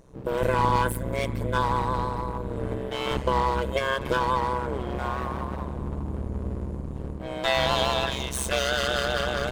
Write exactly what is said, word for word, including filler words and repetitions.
Праздник нам, небо дала, Моїсе,